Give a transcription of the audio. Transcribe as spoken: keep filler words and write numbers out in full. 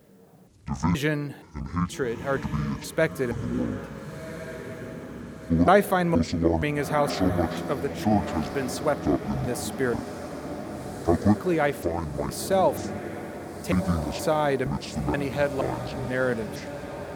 Division and hatred are expected. What I find most alarming is how so much of the church has been swept up in this spirit. How quickly I find myself taking the side of many headlines and narratives.